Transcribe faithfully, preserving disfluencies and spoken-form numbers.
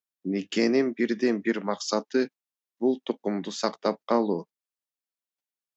Мекенин бирден бир максаты — бул тукумду сактап калуу.